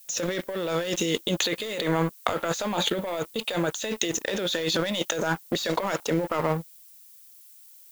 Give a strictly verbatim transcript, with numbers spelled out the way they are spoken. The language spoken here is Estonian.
see võib olla veidi intrigeerivam, aga samas lubavad pikemad setid eduseisu venitada, mis on kohati mugavam.